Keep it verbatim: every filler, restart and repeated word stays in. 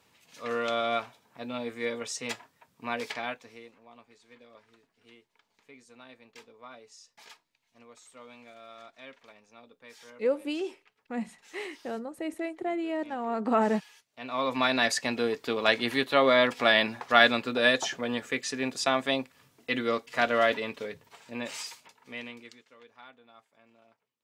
Or uh, I don't know if you ever seen Mario Kart. He, in one of his videos, he, he fixed the knife into the vise and was throwing uh, airplanes, now the paper airplanes. Eu vi, mas eu não sei se eu entraria não agora. And all of my knives can do it too. Like if you throw an airplane right onto the edge, when you fix it into something, it will cut right into it. And it's meaning if you throw it hard enough and uh,